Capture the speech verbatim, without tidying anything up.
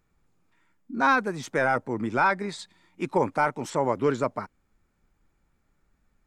Nada de esperar por milagres e contar com salvadores à parte.